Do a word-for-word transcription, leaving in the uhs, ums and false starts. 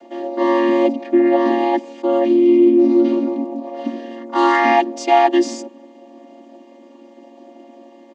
I'd cry for you. I'd tear the